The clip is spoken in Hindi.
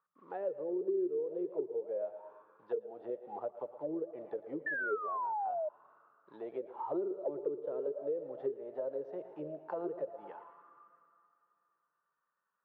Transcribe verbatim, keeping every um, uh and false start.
मैं रोने रोने को हो गया जब मुझे एक महत्वपूर्ण इंटरव्यू के लिए जाना था, लेकिन हर ऑटो चालक ने मुझे ले जाने से इनकार कर दिया।